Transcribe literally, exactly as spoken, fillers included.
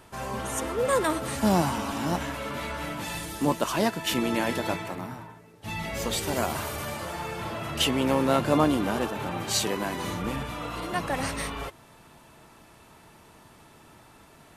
そんなの。はあ、もっと早く君に会いたかったな。そしたら君の仲間になれたかもしれないのにね。今から